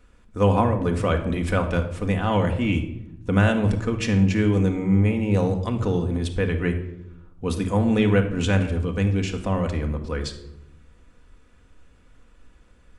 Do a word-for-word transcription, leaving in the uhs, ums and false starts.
Though horribly frightened, he felt that, for the hour, he, the man with the Cochin Jew and the menial uncle in his pedigree, was the only representative of English authority in the place.